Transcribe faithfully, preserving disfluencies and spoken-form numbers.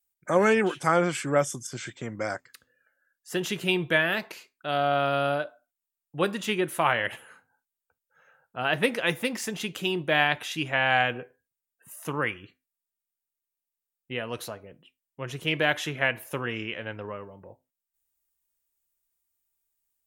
How many times has she wrestled since she came back? Since she came back, uh, when did she get fired? Uh, I think I think since she came back, she had three. Yeah, it looks like it. When she came back, she had three, and then the Royal Rumble.